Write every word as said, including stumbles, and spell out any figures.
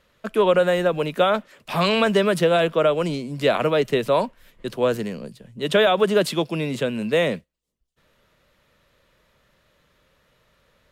학교 걸어다니다 보니까 방학만 되면 제가 할 거라고는 이제 아르바이트해서 도와드리는 거죠. 이제 저희 아버지가 직업군인이셨는데